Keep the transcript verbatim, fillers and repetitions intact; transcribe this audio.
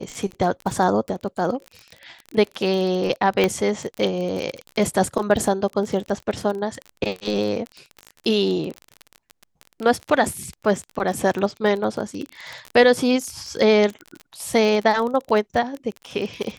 si te ha pasado, te ha tocado, de que a veces eh, estás conversando con ciertas personas eh, y no es por, as- pues, por hacerlos menos o así, pero sí s- eh, se da uno cuenta de que